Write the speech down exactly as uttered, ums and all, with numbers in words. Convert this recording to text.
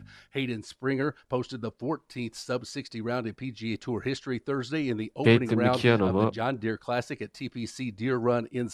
Hayden Springer posted the fourteenth sub sixty round in P G A Tour history Thursday in the opening round of the John Deere Classic at T P C Deer Run in